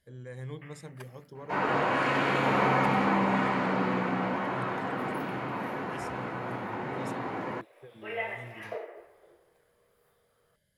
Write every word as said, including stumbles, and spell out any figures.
الهنود مثلا بيحطوا برضه اسم مثلا الهندي.